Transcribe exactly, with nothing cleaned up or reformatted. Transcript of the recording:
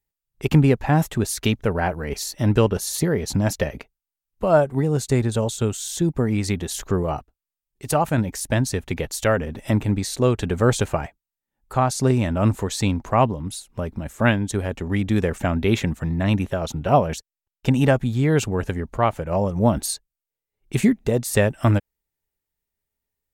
It can be a path to escape the rat race and build a serious nest egg. But real estate is also super easy to screw up. It's often expensive to get started and can be slow to diversify. Costly and unforeseen problems, like my friends who had to redo their foundation for ninety thousand dollars, can eat up years' worth of your profit all at once. If you're dead set on the